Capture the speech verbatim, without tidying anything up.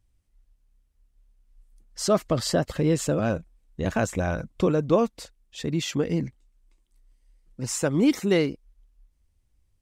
סוף פרשת חיי שרה ביחס לתולדות של ישמעאל. וסמיך לי